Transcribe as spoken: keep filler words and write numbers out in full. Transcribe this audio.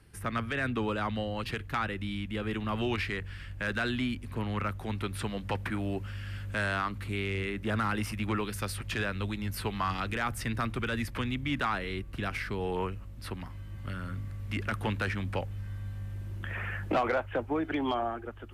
stanno avvenendo, volevamo cercare di, di avere una voce eh, da lì, con un racconto insomma un po' più eh, anche di analisi di quello che sta succedendo. Quindi insomma grazie intanto per la disponibilità e ti lascio insomma eh, di, raccontaci un po'. No, grazie a voi prima, grazie a tutti.